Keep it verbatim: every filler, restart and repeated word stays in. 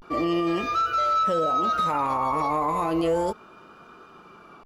hưởng thọ như